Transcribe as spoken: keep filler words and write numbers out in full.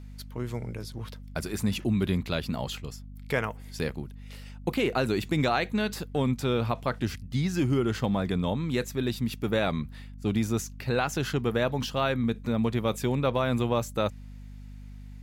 Prüfung untersucht. Also ist nicht unbedingt gleich ein Ausschluss. Genau. Sehr gut. Okay, also ich bin geeignet und äh, habe praktisch diese Hürde schon mal genommen. Jetzt will ich mich bewerben. So dieses klassische Bewerbungsschreiben mit einer Motivation dabei und sowas, das